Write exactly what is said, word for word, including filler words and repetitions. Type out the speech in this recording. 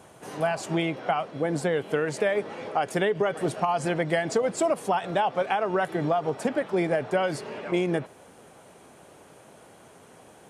last week, about Wednesday or Thursday. Uh, today, breadth was positive again, so it's sort of flattened out, but at a record level. Typically, that does mean that